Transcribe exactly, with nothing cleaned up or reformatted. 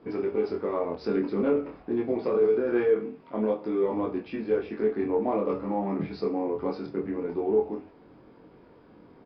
Însă de presă ca selecționer. Din punctul de vedere, am luat, am luat decizia și cred că e normală, dacă nu am reușit să mă clasez pe primele două locuri.